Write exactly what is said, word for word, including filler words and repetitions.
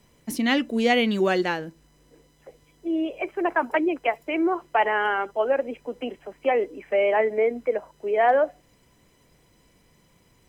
Nacional Cuidar en Igualdad? Y es una campaña que hacemos para poder discutir social y federalmente los cuidados